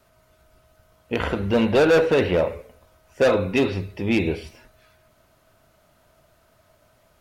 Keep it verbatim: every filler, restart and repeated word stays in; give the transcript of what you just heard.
Ixeddem-d ala taga, taɣeddiwt d tbidest.